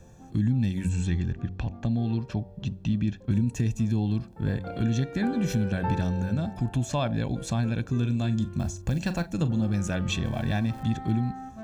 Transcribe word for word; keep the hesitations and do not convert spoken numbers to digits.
ölümle yüz yüze gelir. Bir patlama olur, çok ciddi bir ölüm tehdidi olur ve öleceklerini düşünürler bir anlığına. Kurtulsa bile o sahneler akıllarından gitmez. Panik Atak'ta da buna benzer bir şey var. Yani bir ölüm